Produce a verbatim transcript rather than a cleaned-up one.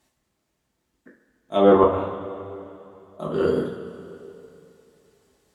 A ver, va. A ver.